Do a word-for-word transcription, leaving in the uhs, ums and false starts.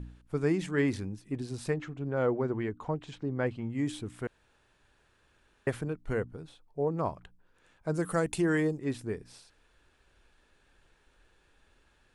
For these reasons, it is essential to know whether we are consciously making use of definite purpose or not, and the criterion is this.